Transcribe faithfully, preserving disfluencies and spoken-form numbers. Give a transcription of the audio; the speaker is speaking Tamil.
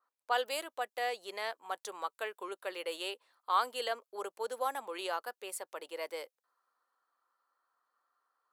பல்வேறுபட்ட இன மற்றும் மக்கள் குழுக்களிடையே ஆங்கிலம் ஒரு பொதுவான மொழியாக பேசப்படுகிறது.